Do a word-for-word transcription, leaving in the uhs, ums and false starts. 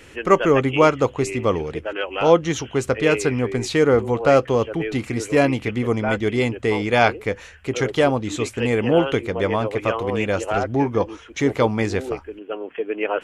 proprio riguardo a questi valori. Oggi su questa piazza il mio pensiero è voltato a tutti i cristiani che vivono in Medio Oriente e Iraq, che cerchiamo di sostenere molto e che abbiamo anche fatto venire a Strasburgo circa un mese fa.